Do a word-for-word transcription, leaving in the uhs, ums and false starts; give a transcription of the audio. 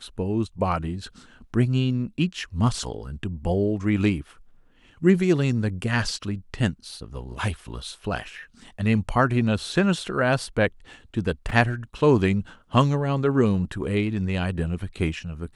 exposed bodies, bringing each muscle into bold relief, revealing the ghastly tints of the lifeless flesh, and imparting a sinister aspect to the tattered clothing hung around the room to aid in the identification of the